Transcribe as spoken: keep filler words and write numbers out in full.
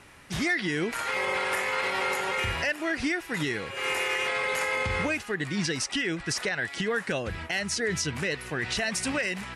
hear you, and we're here for you. Wait for the D J's cue to scan our Q R code, answer and submit for a chance to win